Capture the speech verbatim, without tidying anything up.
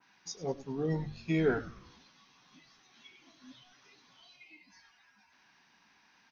of room here.